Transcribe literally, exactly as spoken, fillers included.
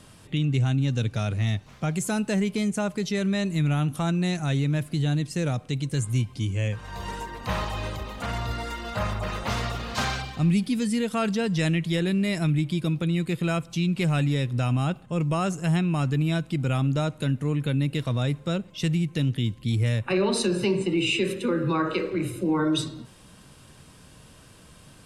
तीन दिहानियाँ दरकार हैं। पाकिस्तान तहरीक इंसाफ के चेयरमैन इमरान खान ने आई एम एफ की जानिब से राब्ते की तस्दीक की है। अमरीकी वज़ीर ख़ारजा जैनेट येलन ने अमरीकी कंपनियों के खिलाफ चीन के हालिया इक़दामात और बाज़ अहम मादनियात की बरामदात कंट्रोल करने के क़वाइद पर शदीद तनक़ीद की है। I also think that a shift toward market reforms